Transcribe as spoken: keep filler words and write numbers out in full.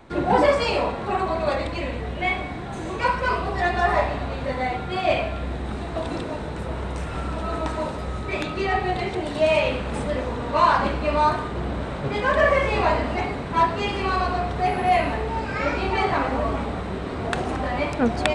お写真を撮ることができるんですね。お客さんこちらから入ってきていただいて、で池田君と一緒にイエーイすることができます。で撮った写真はですね、八景島の特製フレーム、ジンベエザメのですね。